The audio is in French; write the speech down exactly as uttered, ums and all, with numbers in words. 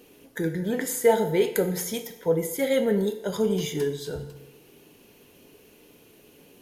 que l'île servait comme site pour les cérémonies religieuses.